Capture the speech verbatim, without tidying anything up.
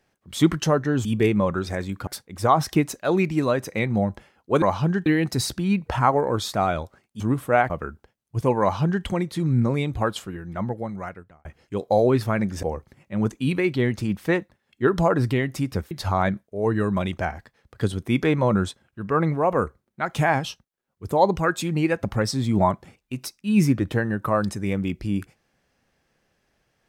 From superchargers, eBay Motors has you covered. Exhaust kits, L E D lights, and more. Whether one hundred you're into speed, power, or style, roof rack covered. With over one hundred twenty-two million parts for your number one ride or die, you'll always find Exhaust. And with eBay Guaranteed Fit, your part is guaranteed to fit time or your money back. Because with eBay Motors, you're burning rubber, not cash. With all the parts you need at the prices you want, it's easy to turn your car into the M V P.